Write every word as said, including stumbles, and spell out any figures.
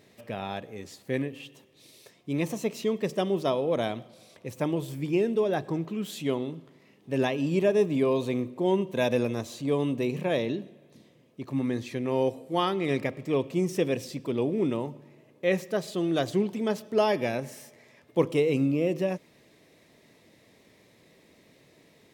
God is finished. Y en esta sección que estamos ahora, estamos viendo la conclusión de la ira de Dios en contra de la nación de Israel. Y como mencionó Juan en el capítulo quince, versículo uno, estas son las últimas plagas porque en ellas